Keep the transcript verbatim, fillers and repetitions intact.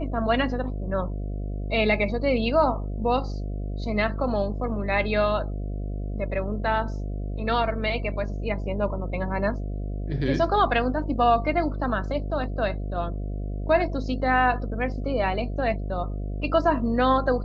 que están buenas y otras que no. Eh, la que yo te digo, vos llenás como un formulario de preguntas enorme que puedes ir haciendo cuando tengas ganas. Uh-huh. Que son como preguntas tipo, ¿qué te gusta más? Esto, esto, esto. ¿Cuál es tu cita, tu primera cita ideal? Esto, esto. ¿Qué cosas no te gustan?